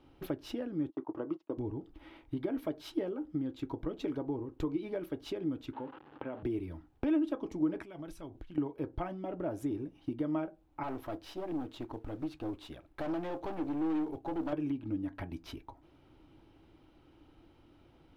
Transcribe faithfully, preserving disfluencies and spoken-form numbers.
aluf achiel mia ochiko prabich gaboro, higa aluf achiel mia ochiko prauchiel gaboro to gi higa aluf achiel mia ochiko prabiriyo. Pele nochako tugo ne klab mar Sao Paulo e pany mar Brazil higa mar aluf achiel mia ochiko prabich gauchiel, kama ne okonyo gi loyo okombe mar lig no nyaka dichiel.